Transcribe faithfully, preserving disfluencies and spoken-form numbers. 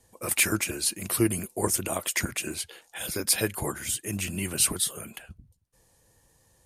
of churches, including Orthodox churches, has its headquarters in Geneva, Switzerland.